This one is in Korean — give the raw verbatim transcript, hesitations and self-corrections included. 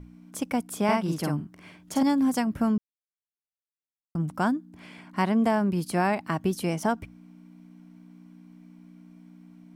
치카치약 이 종, 천연 화장품 권, 아름다운 비주얼 아비주에서